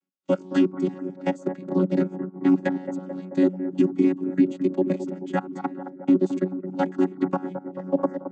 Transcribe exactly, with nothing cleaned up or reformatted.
But like different paths that people live, know that it's unlimited. You'll be able to reach people based on job type, industry, likely to buy, or